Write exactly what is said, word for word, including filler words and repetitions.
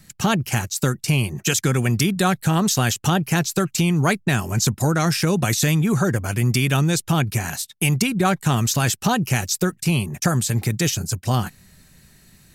Podcats thirteen. Just go to Indeed.com slash Podcats thirteen right now and support our show by saying you heard about Indeed on this podcast. Indeed.com slash Podcats thirteen. Terms and conditions apply.